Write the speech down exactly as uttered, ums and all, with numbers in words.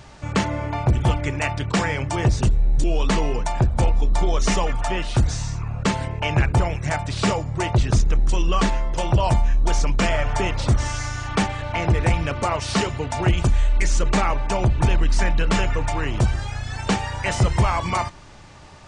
You're looking at the Grand Wizard, warlord, vocal cords so vicious. And I don't have to show riches to pull up, pull off with some bad bitches. And it ain't about chivalry, it's about dope lyrics and delivery. It's about my